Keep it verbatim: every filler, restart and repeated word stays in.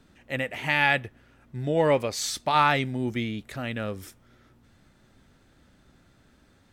and it had more of a spy movie kind of